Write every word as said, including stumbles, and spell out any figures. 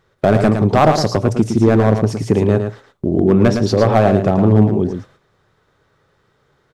فانا كان كنت اعرف ثقافات كتير يعني، واعرف ناس كتير هناك، والناس بصراحه يعني تعاملهم